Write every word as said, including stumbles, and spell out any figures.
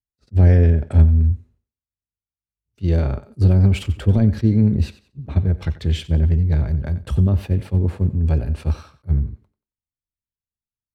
weil, ähm, wir so langsam Struktur reinkriegen. Ich habe ja praktisch mehr oder weniger ein ein Trümmerfeld vorgefunden, weil einfach, ähm